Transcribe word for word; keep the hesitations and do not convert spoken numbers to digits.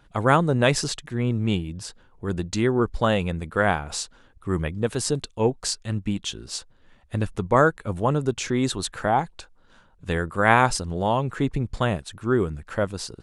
Around the nicest green meads, where the deer were playing in the grass, grew magnificent oaks and beeches, and if the bark of one of the trees was cracked, there grass and long creeping plants grew in the crevices.